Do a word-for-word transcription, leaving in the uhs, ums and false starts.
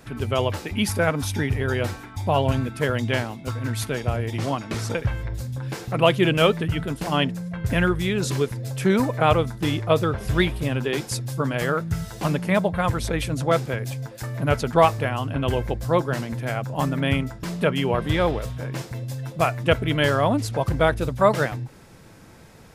to develop the East Adams Street area following the tearing down of Interstate I eighty-one in the city. I'd like you to note that you can find interviews with two out of the other three candidates for mayor on the Campbell Conversations webpage, and that's a drop-down in the local programming tab on the main W R V O webpage. But Deputy Mayor Owens, welcome back to the program.